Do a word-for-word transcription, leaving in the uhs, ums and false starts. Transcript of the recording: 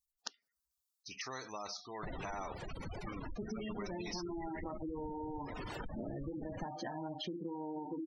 Detroit lost Gordie Howe. Who, who, who,